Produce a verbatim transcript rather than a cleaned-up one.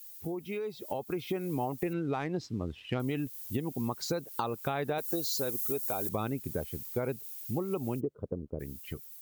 فوجی ٲسۍ آپریشن ماؤنٹین لائنس منٛز شٲمِل، ییٚمیُک مقصد القاعدہ تہٕ سٲبقہٕ طالبانٕکۍ دہشت گرد مُلہٕ موٚنٛڈۍ ختم کرٕنۍ چھِ۔